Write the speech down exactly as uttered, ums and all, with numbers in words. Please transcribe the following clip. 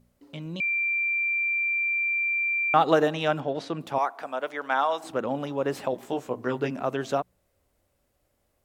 in me. Not let any unwholesome talk come out of your mouths, but only what is helpful for building others up.